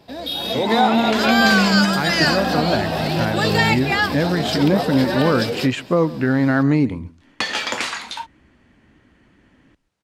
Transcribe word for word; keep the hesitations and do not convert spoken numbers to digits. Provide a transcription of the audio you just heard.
हो गया. I should recollect, I believe, every significant word she spoke during our meeting.